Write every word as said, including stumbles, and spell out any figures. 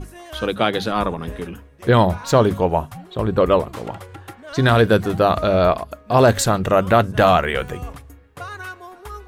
Se oli kaiken sen arvoinen kyllä. Joo, se oli kova. Se oli todella kova. Siinä oli tätä uh, Aleksandra Daddario